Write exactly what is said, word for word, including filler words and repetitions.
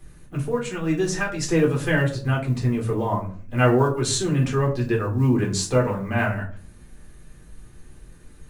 Unfortunately, this happy state of affairs did not continue for long, and our work was soon interrupted in a rude and startling manner.